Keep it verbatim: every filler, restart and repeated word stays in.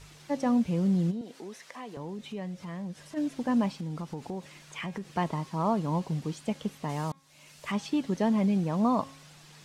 서정 배우님이 오스카 여우주연상 수상 소감하시는 거 보고 자극받아서 영어 공부 시작했어요. 다시 도전하는 영어!